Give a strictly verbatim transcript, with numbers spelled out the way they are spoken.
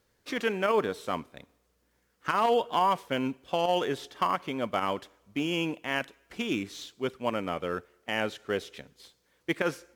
you to notice something. How often Paul is talking about being at peace with one another as Christians. Because